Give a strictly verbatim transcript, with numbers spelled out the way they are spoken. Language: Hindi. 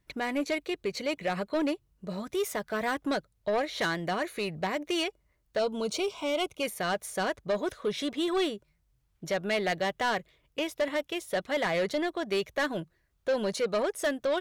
मैनेजर के पिछले ग्राहकों ने बहुत ही सकारात्मक और शानदार फीडबैक दिए तब मुझे हैरत के साथ साथ बहुत खुशी भी हुई। जब मैं लगातार इस तरह के सफल आयोजनों को देखता हूँ तो मुझे बहुत संतोष